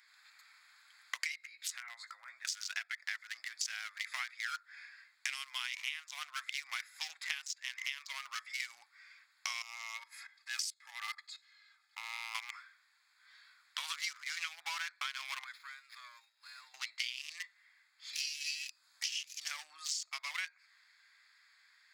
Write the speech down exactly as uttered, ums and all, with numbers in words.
Okay peeps, how's it going? This is Epic Everything Dude seventy-five here, and on my hands-on review, my full test and hands-on review of this product, um, those of you who do know about it, I know one of my friends, uh, Lily Dane, he, she knows about it.